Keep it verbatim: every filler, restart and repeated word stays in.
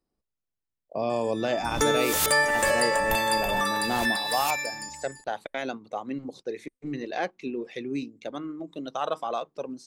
اه والله قاعدة رايقة، قاعدة رايقة يعني لو عملناها مع بعض هنستمتع فعلا بطعمين مختلفين من الأكل وحلوين كمان، ممكن نتعرف على أكتر من